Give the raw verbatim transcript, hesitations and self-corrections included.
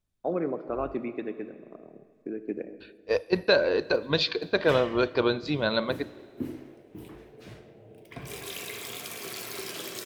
عمري ما اقتنعت بيه كده كده كده كده يعني. انت انت مش ك- انت كب- كبنزيما يعني لما جيت